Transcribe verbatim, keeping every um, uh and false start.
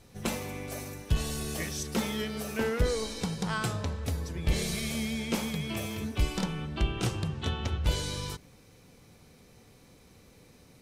Just didn't know how to begin.